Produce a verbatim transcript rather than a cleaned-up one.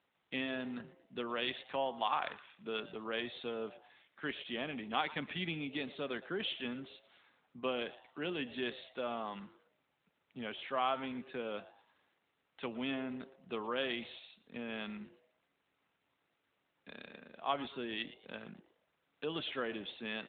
in the race called life, the, the race of Christianity. Not competing against other Christians, but really just, um, you know, striving to to win the race. In uh, obviously an illustrative sense,